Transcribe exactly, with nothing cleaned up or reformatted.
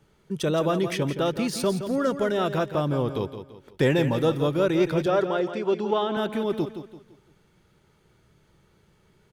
ચલાવવાની ક્ષમતાથી સંપૂર્ણપણે આઘાત પામ્યો હતો. તેણે મદદ વગર એક હજાર માઈલથી વધુ વાહન હાંક્યું હતું.